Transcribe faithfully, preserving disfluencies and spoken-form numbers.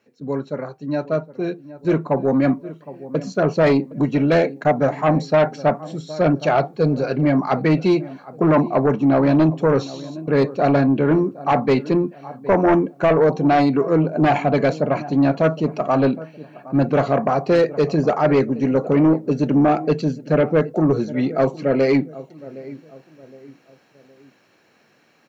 ዝበሉ ሰራሕተኛታት ዝርከብዎም እዮም እቲ ሳልሳይ ጉጅለ ካብ ሓምሳ ክሳብ ስሳን ሸዓተን ዝዕድሚኦም ዓበይቲ ኩሎም አቦርጂናውያንን ቶረስ ስትሬት አላንደርን ዓበይትን ከምኡውን ካልኦት ናይ ልዑል ናይ ሓደጋ ሰራሕተኛታት የጠቃልል መድረኽ ኣርባዕተ እቲ ዝዓበየ ጉጅለ ኮይኑ እዚ ድማ እቲ ዝተረፈ ኩሉ ህዝቢ ኣውስትራልያ እዩ